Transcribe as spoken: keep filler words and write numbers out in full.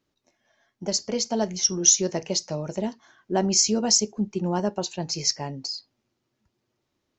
Després de la dissolució d'aquesta orde, la missió va ser continuada pels franciscans.